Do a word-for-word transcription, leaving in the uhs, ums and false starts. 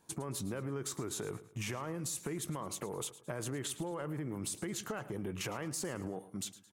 this month's Nebula exclusive, Giant Space Monsters, as we explore everything from space kraken to giant sandworms.